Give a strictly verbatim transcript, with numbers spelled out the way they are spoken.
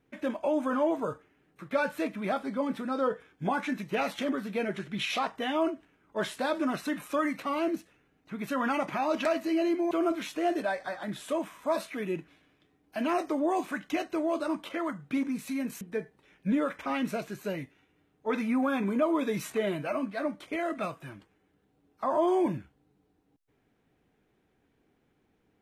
them over and over. For God's sake, do we have to go into another march into gas chambers again, or just be shot down or stabbed in our sleep thirty times? So we can say we're not apologizing anymore? I don't understand it. I, I, I'm so frustrated. And not at the world. Forget the world. I don't care what B B C and the New York Times has to say. Or the U N. We know where they stand. I don't, I don't care about them. Our own.